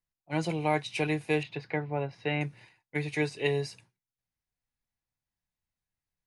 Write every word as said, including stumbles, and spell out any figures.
Another large jellyfish discovered by the same researchers is